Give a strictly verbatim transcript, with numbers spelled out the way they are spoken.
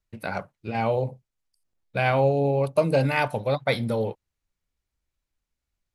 นะครับแล้วแล้วต้นเดือนหน้าผมก็ต้องไปอินโด